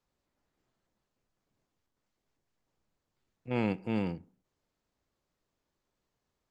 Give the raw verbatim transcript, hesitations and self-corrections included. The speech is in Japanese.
うんうん。